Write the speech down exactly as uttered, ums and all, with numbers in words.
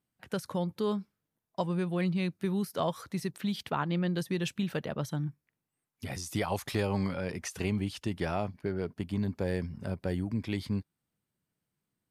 das Konto, aber wir wollen hier bewusst auch diese Pflicht wahrnehmen, dass wir der Spielverderber sind. Ja, es ist die Aufklärung äh, extrem wichtig, ja, wir beginnen bei, äh, bei Jugendlichen.